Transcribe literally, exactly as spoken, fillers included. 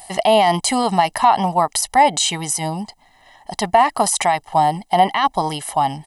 Give Anne two of my cotton warp spreads, she resumed, a tobacco stripe one and an apple leaf one.